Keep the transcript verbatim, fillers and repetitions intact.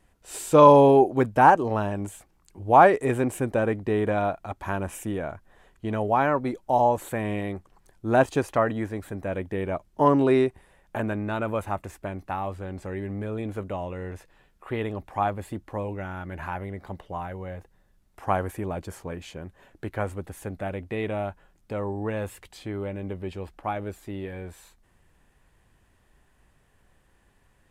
So with that lens, why isn't synthetic data a panacea? You know, why aren't we all saying, let's just start using synthetic data only, and then none of us have to spend thousands or even millions of dollars creating a privacy program and having to comply with privacy legislation? Because with the synthetic data, the risk to an individual's privacy is